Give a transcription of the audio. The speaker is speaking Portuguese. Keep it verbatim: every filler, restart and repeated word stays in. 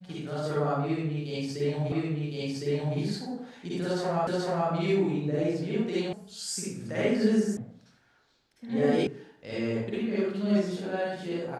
que transformar mil em mil e quinhentos tem um, mil em mil e quinhentos tem um risco, e transformar, transformar mil em dez mil tem um dez vezes. E aí, é, primeiro que não existe garantia.